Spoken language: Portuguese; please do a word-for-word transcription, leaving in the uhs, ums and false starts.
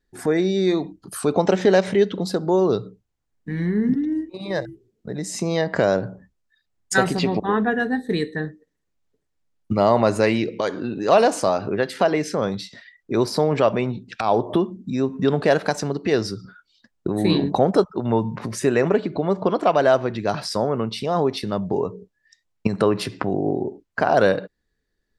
Foi, foi contra filé frito com cebola. Hum, Delicinha, delicinha, cara. Só ah, que, só tipo, faltou uma batata frita. não, mas aí, olha olha só, eu já te falei isso antes. Eu sou um jovem alto e eu, eu não quero ficar acima do peso. Eu, Sim. conta, o meu- você lembra que como, quando eu trabalhava de garçom, eu não tinha uma rotina boa. Então, tipo, cara.